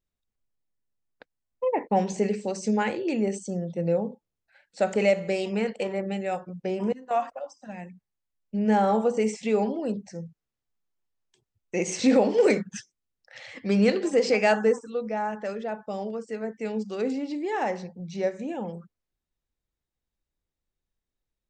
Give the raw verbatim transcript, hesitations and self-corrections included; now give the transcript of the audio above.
É como se ele fosse uma ilha, assim, entendeu? Só que ele é bem, me- ele é melhor, bem menor que a Austrália. Não, você esfriou muito. Você esfriou muito. Menino, pra você chegar desse lugar até o Japão, você vai ter uns dois dias de viagem, de avião.